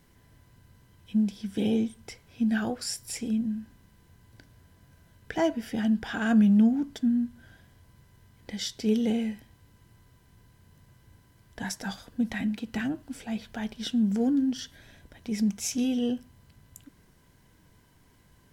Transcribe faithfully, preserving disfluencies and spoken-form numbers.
in die Welt hinausziehen. Bleibe für ein paar Minuten in der Stille. Du darfst auch mit deinen Gedanken vielleicht bei diesem Wunsch, bei diesem Ziel